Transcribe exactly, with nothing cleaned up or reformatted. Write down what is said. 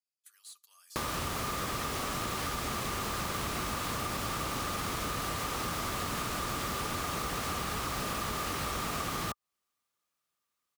Drill supplies.